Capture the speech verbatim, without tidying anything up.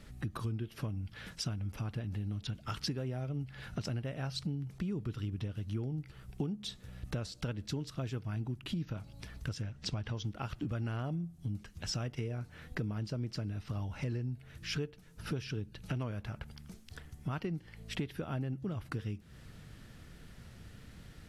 gegründet von seinem Vater in den neunzehnhundertachtziger Jahren als einer der ersten Biobetriebe der Region, und das traditionsreiche Weingut Kiefer, das er zweitausendacht übernahm und seither gemeinsam mit seiner Frau Helen Schritt für Schritt erneuert hat. Martin steht für einen unaufgeregten